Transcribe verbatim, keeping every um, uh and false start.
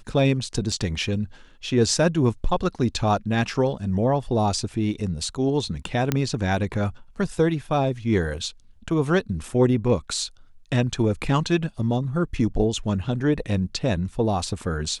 claims to distinction, she is said to have publicly taught natural and moral philosophy in the schools and academies of Attica for thirty-five years, to have written forty books, and to have counted among her pupils one hundred ten philosophers.